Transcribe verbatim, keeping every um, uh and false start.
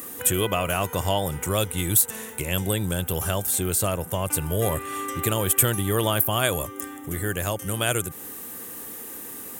two about alcohol and drug use, gambling, mental health, suicidal thoughts, and more, you can always turn to Your Life Iowa. We're here to help no matter the